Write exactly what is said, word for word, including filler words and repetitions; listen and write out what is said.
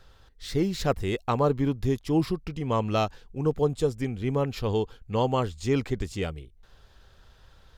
সেই সাথে আমার বিরুদ্ধে চৌষট্টিটি মামলা, ঊনপঞ্চাশ দিন রিমান্ড সহ নয় মাস জেল খেটেছি আমি